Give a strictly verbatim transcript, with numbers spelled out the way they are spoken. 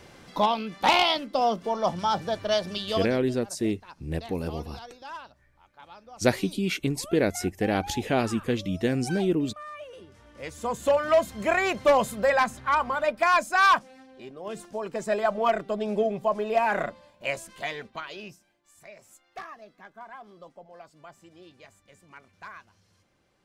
K realizaci nepolevovat. Zachytíš inspiraci, která přichází každý den z nejrůznějších. Esos son los gritos de las amas de casa. Y no es porque se le ha muerto ningún familiar. Es que el país se está decacarando como las vacinillas esmaltadas.